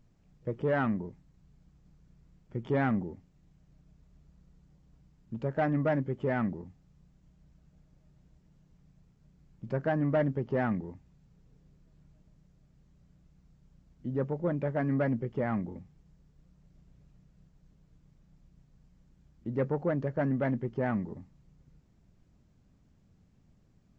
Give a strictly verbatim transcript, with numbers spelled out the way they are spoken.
Peke yangu. Peke yangu. Nitakaa nyumbani peke yangu. Nitakaa nyumbani peke yangu. Ijapokuwa nitakaa nyumbani peke yangu. Ijapokuwa nitakaa nyumbani peke yangu.